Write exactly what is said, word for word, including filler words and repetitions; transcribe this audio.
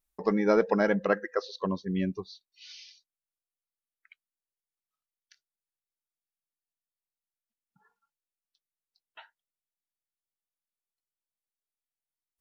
oportunidad de poner en práctica sus conocimientos.